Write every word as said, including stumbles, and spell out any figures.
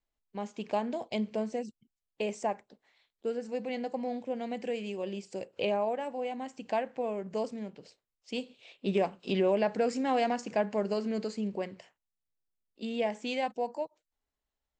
masticando, entonces, exacto. Entonces voy poniendo como un cronómetro y digo, listo, eh, ahora voy a masticar por dos minutos, ¿sí? Y yo, y luego la próxima voy a masticar por dos minutos cincuenta. Y así de a poco.